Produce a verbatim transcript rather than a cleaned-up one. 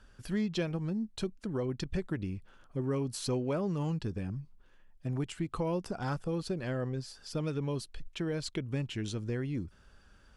The three gentlemen took the road to Picardy, a road so well known to them, and which recalled to Athos and Aramis some of the most picturesque adventures of their youth.